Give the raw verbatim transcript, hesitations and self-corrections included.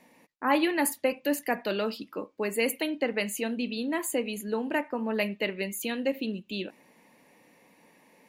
Hay un aspecto escatológico, pues esta intervención divina se vislumbra como la intervención definitiva.